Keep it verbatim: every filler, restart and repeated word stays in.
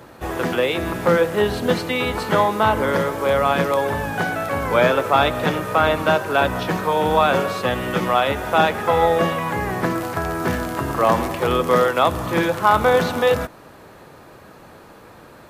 The blame for his misdeeds, no matter where I roam. Well, if I can find that Lachico, I'll send him right back home. From Kilburn up to Hammersmith,